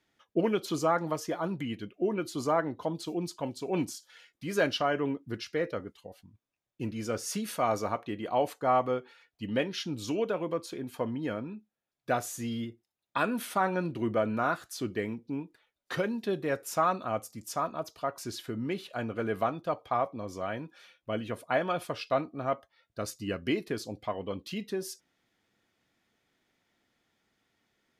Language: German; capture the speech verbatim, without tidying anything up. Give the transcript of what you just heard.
ohne zu sagen, was ihr anbietet, ohne zu sagen, komm zu uns, komm zu uns. Diese Entscheidung wird später getroffen. In dieser Seed-Phase habt ihr die Aufgabe, die Menschen so darüber zu informieren, dass sie anfangen, drüber nachzudenken, könnte der Zahnarzt, die Zahnarztpraxis für mich ein relevanter Partner sein, weil ich auf einmal verstanden habe, dass Diabetes und Parodontitis